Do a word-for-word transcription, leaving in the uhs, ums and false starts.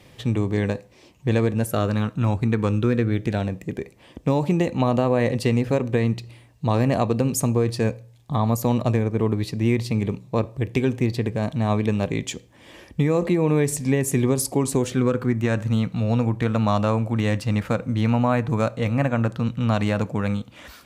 ലക്ഷം രൂപയുടെ വില വരുന്ന സാധനങ്ങൾ നോഹിൻ്റെ ബന്ധുവിൻ്റെ വീട്ടിലാണ് എത്തിയത്. നോഹിൻ്റെ മാതാവായ ജെന്നിഫർ ബ്രൈൻറ്റ് മകന് അബദ്ധം സംഭവിച്ച ആമസോൺ അധികൃതരോട് വിശദീകരിച്ചെങ്കിലും അവർ പെട്ടികൾ തിരിച്ചെടുക്കാനാവില്ലെന്ന് അറിയിച്ചു. ന്യൂയോർക്ക് യൂണിവേഴ്സിറ്റിയിലെ സിൽവർ സ്കൂൾ സോഷ്യൽ വർക്ക് വിദ്യാർത്ഥിനിയും മൂന്ന് കുട്ടികളുടെ മാതാവും കൂടിയായ ജെന്നിഫർ ഭീമമായ തുക എങ്ങനെ കണ്ടെത്തുമെന്നറിയാതെ കുഴങ്ങി.